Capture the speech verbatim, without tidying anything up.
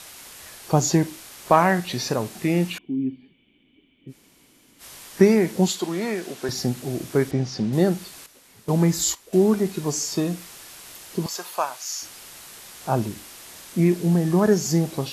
Fazer parte, ser autêntico, isso. Ter, construir o pertencimento é uma escolha que você, que você faz ali. E o melhor exemplo,